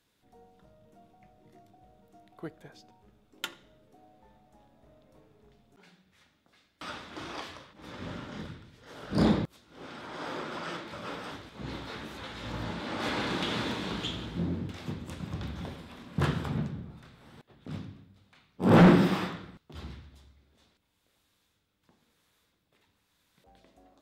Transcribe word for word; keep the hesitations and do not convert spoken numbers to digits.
Quick test.